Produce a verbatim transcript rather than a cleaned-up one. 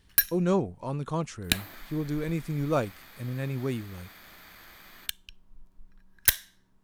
Oh no, on the contrary, he will do anything you like, and in any way you like.